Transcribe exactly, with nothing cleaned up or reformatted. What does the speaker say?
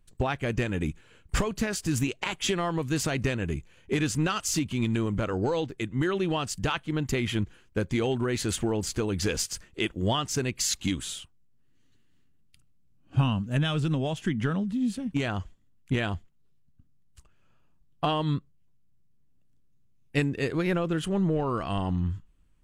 Black identity. Protest is the action arm of this identity. It is not seeking a new and better world. It merely wants documentation that the old racist world still exists. It wants an excuse. Huh. And that was in the Wall Street Journal, did you say? Yeah. Yeah. Um, and, uh, you know, there's one more... Um,